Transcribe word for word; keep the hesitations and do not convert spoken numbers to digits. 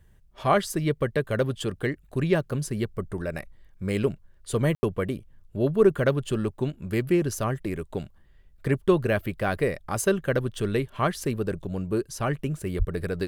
Hash செய்யப்பட்ட கடவுச்சொற்கள் குறியாக்கம் செய்யப்பட்டுள்ளன, மேலும் சொமேட்டோ படி ஒவ்வொரு கடவுச்சொல்லுக்கும் வெவ்வேறு சால்ட் இருக்கும், கிரிப்டோகிராஃபிக்காக அசல் கடவுச்சொல்லை ஹாஷ் செய்வதற்கு முன்பு சால்டிங் செய்யப்படுகிறது.